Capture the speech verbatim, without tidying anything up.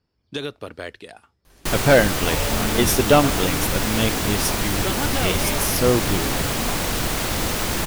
जगत पर बैठ गया। Apparently, it's the dumplings that make this food taste so good.